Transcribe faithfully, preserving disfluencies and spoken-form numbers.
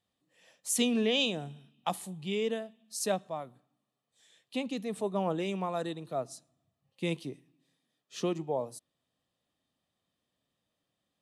Sem lenha, a fogueira se apaga. Quem aqui tem fogão a lenha e uma lareira em casa? Quem aqui? Show de bola.